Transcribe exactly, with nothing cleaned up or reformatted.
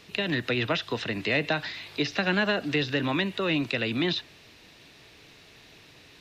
En el País Vasco frente a ETA está ganada desde el momento en que la inmensa